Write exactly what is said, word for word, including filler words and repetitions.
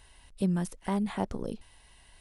It must end happily.